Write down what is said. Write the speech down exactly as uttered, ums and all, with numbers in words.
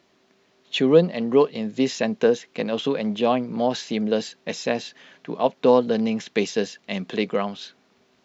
children enrolled in these centres can also enjoy more seamless access to outdoor learning spaces and playgrounds